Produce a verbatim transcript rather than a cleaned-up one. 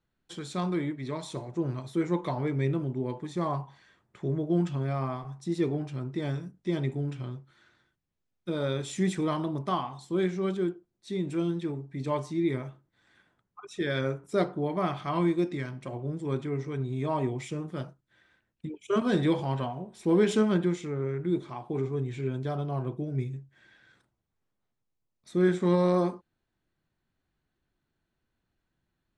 是相对于比较小众的，所以说岗位没那么多，不像土木工程呀、机械工程、电电力工程，呃，需求量那么大，所以说就竞争就比较激烈。而且在国外还有一个点，找工作就是说你要有身份，有身份你就好找。所谓身份就是绿卡，或者说你是人家的那儿的公民。所以说，